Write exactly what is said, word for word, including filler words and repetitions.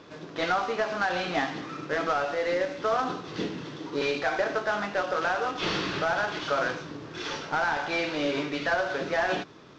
Que no sigas una línea, por ejemplo, hacer esto y cambiar totalmente a otro lado para si corres. Ahora aquí mi invitado especial,